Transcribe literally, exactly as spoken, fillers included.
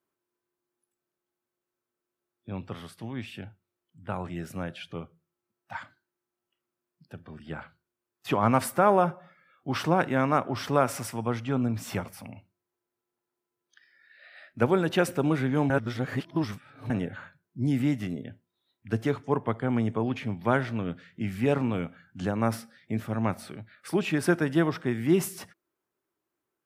И он торжествующе дал ей знать, что да, это был я. Все, она встала, ушла, и она ушла с освобожденным сердцем. Довольно часто мы живем в заблуждениях, неведении, до тех пор, пока мы не получим важную и верную для нас информацию. В случае с этой девушкой весть